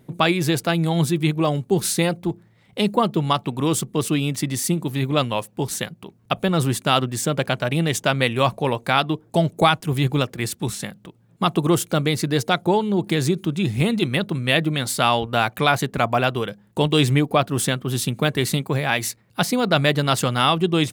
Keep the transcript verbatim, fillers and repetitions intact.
O país está em onze vírgula um por cento, enquanto Mato Grosso possui índice de cinco vírgula nove por cento. Apenas o estado de Santa Catarina está melhor colocado, com quatro vírgula três por cento. Mato Grosso também se destacou no quesito de rendimento médio mensal da classe trabalhadora, com dois mil quatrocentos e cinquenta e cinco reais, acima da média nacional de dois